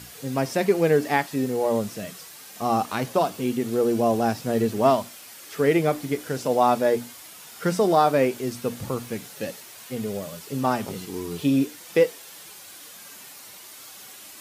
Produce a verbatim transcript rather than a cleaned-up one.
And my second winner is actually the New Orleans Saints. Uh, I thought they did really well last night as well. Trading up to get Chris Olave. Chris Olave is the perfect fit in New Orleans, in my opinion. Absolutely. He fit